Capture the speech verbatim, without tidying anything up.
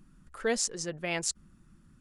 Chris is advanced.